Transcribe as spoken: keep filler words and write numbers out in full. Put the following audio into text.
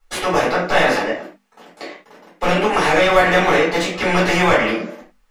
तो भारतात तयार झाला. परंतु महागाई वाढल्यामुळे त्याची किंमतही वाढली